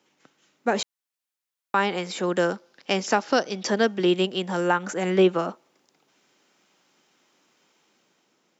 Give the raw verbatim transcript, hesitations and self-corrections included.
but she was injured in her spine and shoulder and suffered internal bleeding in her lungs and liver